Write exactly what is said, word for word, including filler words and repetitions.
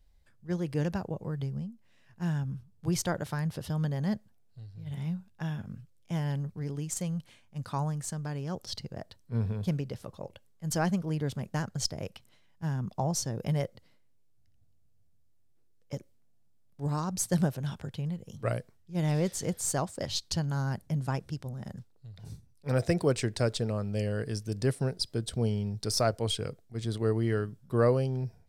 really good about what we're doing, um, we start to find fulfillment in it, mm-hmm. you know, um, and releasing and calling somebody else to it mm-hmm. can be difficult. And so I think leaders make that mistake um, also, and it it robs them of an opportunity. Right. You know, it's it's selfish to not invite people in. Mm-hmm. And I think what you're touching on there is the difference between discipleship, which is where we are growing